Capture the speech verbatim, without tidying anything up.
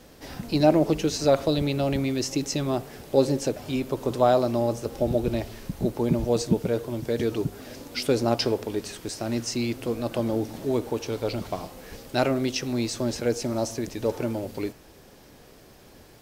I naravno hoću da se zahvalim i na onim investicijama. Loznica je ipak odvajala novac da pomogne kupovinom vozila u prethodnom periodu, što je značilo policijskoj stanici i na tome uvek hoću da kažem hvala. Naravno, mi ćemo i svojim sredstvima nastaviti da opremamo policiju.